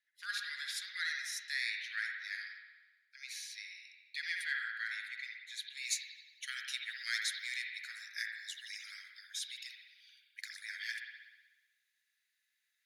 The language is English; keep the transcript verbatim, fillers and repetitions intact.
First of all, there's somebody on the stage right now. Let me see. Do me a favor, everybody. If you can just please try to keep your mics muted because it echoes really loud when we're speaking because we have head.